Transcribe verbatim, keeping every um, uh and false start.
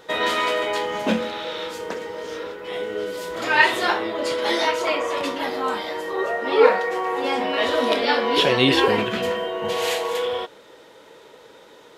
Chinese food.